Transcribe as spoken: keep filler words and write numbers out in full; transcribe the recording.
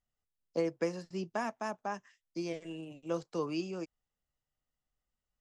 el peso así, pa, pa, pa, y el, los tobillos.